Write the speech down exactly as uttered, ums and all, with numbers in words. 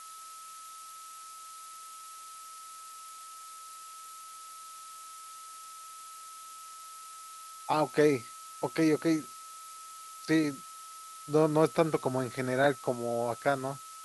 Ah, ok, ok, ok. Sí, no, no es tanto como en general como acá, ¿no?